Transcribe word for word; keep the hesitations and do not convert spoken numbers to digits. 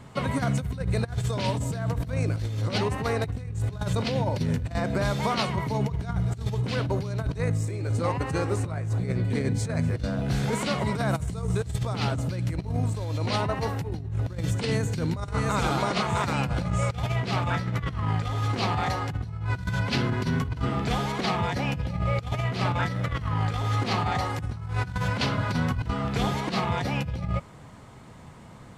The catch a flick and that's all. Serafina, heard was playing the King's Plaza Mall. Had bad vibes before we got to a crib, but when I did, seen her talking to this light-skinned kid. Check it out. It's something that I so despise. Faking moves on the mind of a fool brings tears to my eyes. Don't lie. Don't lie. Don't lie. Don't lie. Don't lie. Don't lie.